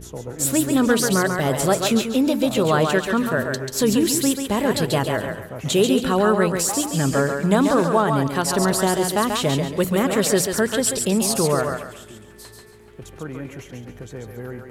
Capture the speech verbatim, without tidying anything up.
Sleep Number smart beds let you individualize your comfort, so you sleep better together. J D Power ranks Sleep Number number one in customer satisfaction with mattresses purchased in-store. It's pretty interesting because they have very